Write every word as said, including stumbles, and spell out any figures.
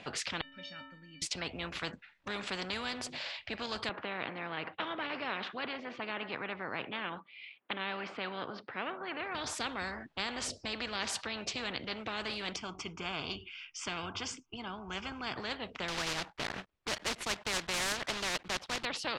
folks kind of push out the leaves to make room for room for the new ones. People look up there and they're like, oh my gosh, what is this? I got to get rid of it right now. And I always say, well, it was probably there all summer and this maybe last spring too, and it didn't bother you until today. So just, you know, live and let live if they're way up there. It's like they're there, and they're, that's why they're so